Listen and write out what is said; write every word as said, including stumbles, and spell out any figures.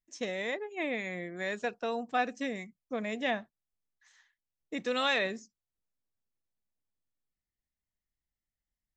Chévere, debe ser todo un parche con ella. ¿Y tú no bebes?